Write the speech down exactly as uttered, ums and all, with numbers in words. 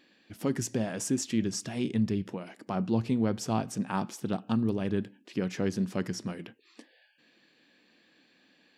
FocusBear assists you to stay in deep work by blocking websites and apps that are unrelated to your chosen focus mode.